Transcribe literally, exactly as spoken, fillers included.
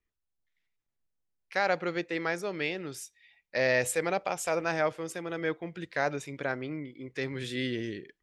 Cara, aproveitei mais ou menos. É, semana passada, na real, foi uma semana meio complicada, assim, pra mim, em termos de